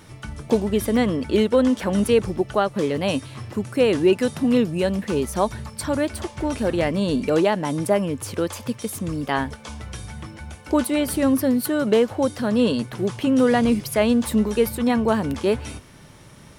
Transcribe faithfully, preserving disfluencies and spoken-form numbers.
고국에서는 일본 경제 보복과 관련해 국회 외교통일위원회에서 철회 촉구 결의안이 여야 만장일치로 채택됐습니다. 호주의 수영선수 맥 호턴이 도핑 논란에 휩싸인 중국의 순양과 함께